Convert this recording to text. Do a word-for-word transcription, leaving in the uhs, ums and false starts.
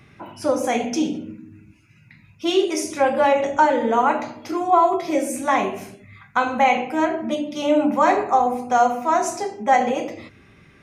society. He struggled a lot throughout his life. Ambedkar became one of the first Dalit